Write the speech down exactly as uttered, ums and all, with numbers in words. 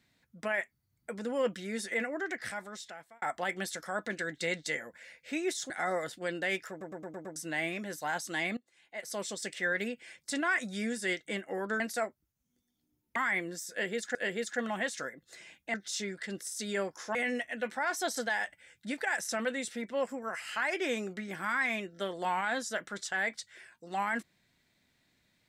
but will abuse in order to cover stuff up, like Mister Carpenter did do. He swore when they his name, his last name at Social Security, to not use it in order, and so crimes, his his criminal history, and to conceal crime. In the process of that, you've got some of these people who are hiding behind the laws that protect law enforcement.